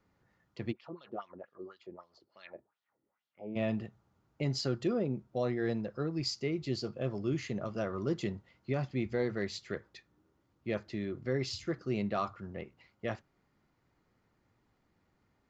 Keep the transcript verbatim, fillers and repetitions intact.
to become a dominant religion on this planet. And in so doing, while you're in the early stages of evolution of that religion, you have to be very, very strict. You have to very strictly indoctrinate. You have